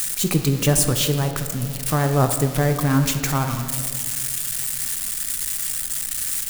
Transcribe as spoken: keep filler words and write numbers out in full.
She could do just what she liked with me, for I loved the very ground she trod on.